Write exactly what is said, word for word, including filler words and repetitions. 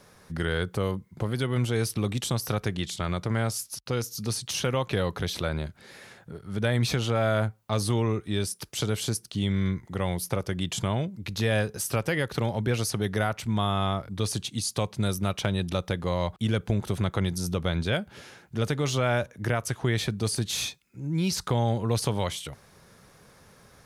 gry, to powiedziałbym, że jest logiczno-strategiczna, natomiast to jest dosyć szerokie określenie. Wydaje mi się, że Azul jest przede wszystkim grą strategiczną, gdzie strategia, którą obierze sobie gracz, ma dosyć istotne znaczenie dla tego, ile punktów na koniec zdobędzie, dlatego że gra cechuje się dosyć niską losowością.